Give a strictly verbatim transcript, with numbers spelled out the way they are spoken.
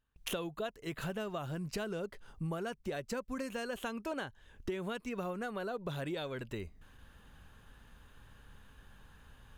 चौकात एखादा वाहनचालक मला त्याच्या पुढे जायला सांगतो ना, तेव्हा ती भावना मला भारी आवडते.